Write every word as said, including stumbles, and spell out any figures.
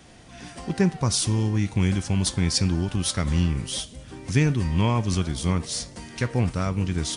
O tempo passou e com ele fomos conhecendo outros caminhos, vendo novos horizontes que apontavam direções